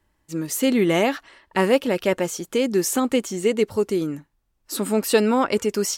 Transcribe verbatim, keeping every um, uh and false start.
cellulaire avec la capacité de synthétiser des protéines. Son fonctionnement était aussi